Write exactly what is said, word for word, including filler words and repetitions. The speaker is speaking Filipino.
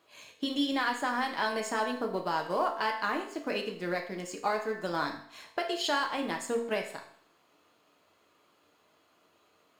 Hindi inaasahan ang nasabing pagbabago at ayon sa creative director na si Arthur Galan, pati siya ay nasurpresa.